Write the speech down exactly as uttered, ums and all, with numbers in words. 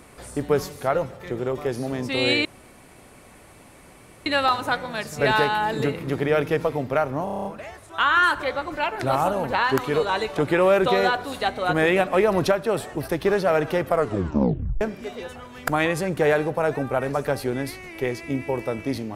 Y pues, claro, yo creo que es momento sí. de... Y nos vamos a comercial. Yo, yo quería ver qué hay para comprar, ¿no? Ah, ¿qué hay para comprar? Claro, no, yo, quiero, dale, yo quiero ver toda que, tuya, toda que me tuya. digan, oiga muchachos, ¿usted quiere saber qué hay para comprar? Imagínense que hay algo para comprar en vacaciones que es importantísimo.